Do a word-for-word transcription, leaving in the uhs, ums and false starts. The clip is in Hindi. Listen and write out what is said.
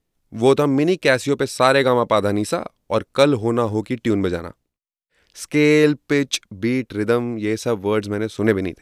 वो था मिनी कैसियो पे सारे गामा पाधा नीसा और कल होना हो की ट्यून बजाना। स्केल, पिच, बीट, रिदम ये सब वर्ड्स मैंने सुने भी नहीं थे।